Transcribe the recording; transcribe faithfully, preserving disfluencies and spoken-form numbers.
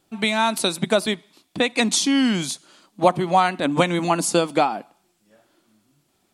Being answers because we pick and choose what we want and when we want to serve God.